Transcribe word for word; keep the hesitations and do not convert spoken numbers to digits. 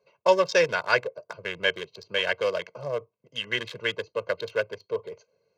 Although saying that, I g I mean, maybe it's just me, I go like, "Oh, you really should read this book. I've just read this book. It's